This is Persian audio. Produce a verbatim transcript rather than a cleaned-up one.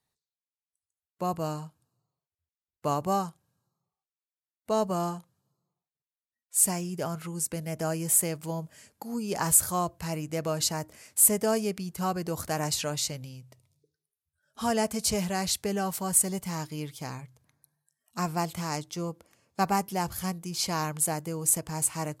بابا، بابا، بابا. سعید آن روز به ندای سوم گویی از خواب پریده باشد صدای بیتاب دخترش را شنید. حالت چهرش بلافاصله تغییر کرد. اول تعجب و بعد لبخندی شرم زده و سپس حرکت